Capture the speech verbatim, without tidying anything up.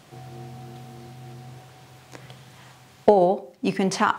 Or you can tap